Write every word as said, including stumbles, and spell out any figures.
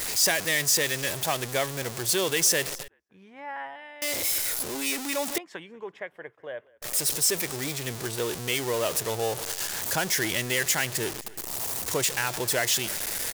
sat there and said, and I'm talking the government of Brazil, they said, yeah, we, we don't think so. You can go check for the clip. It's a specific region in Brazil. It may roll out to the whole country, and they're trying to push Apple to actually